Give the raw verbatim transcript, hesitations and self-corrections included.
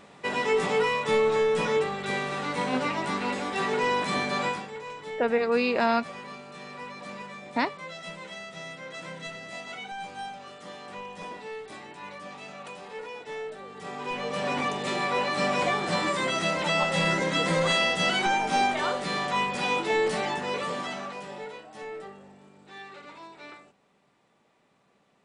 তবে ওই আহ, হ্যাঁ,